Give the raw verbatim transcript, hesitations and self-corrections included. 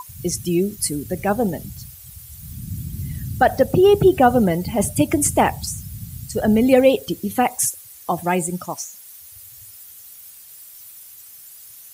is due to the government. But the P A P government has taken steps to ameliorate the effects of rising costs.